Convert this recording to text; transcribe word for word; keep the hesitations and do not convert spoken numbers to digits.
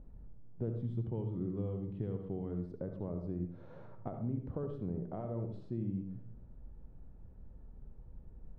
that you supposedly love and care for is X Y Z. I, me personally, I don't see